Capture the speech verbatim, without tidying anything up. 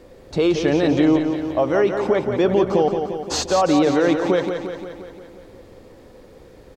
and do a very quick biblical study, a very quick